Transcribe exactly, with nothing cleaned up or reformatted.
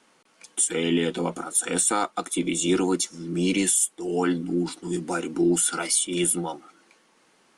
Цель этого процесса — активизировать в мире столь нужную борьбу с расизмом.